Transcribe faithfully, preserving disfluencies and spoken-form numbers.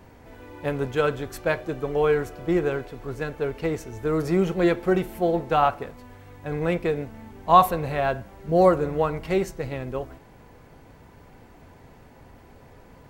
And the judge expected the lawyers to be there to present their cases. There was usually a pretty full docket, and Lincoln often had more than one case to handle.